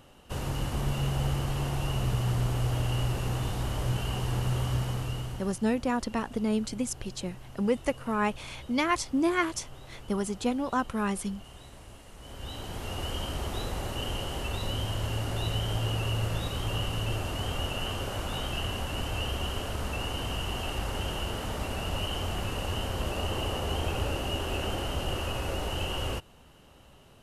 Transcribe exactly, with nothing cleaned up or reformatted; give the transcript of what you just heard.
There was no doubt about the name to this picture, and with the cry, "Nat! Nat!" there was a general uprising.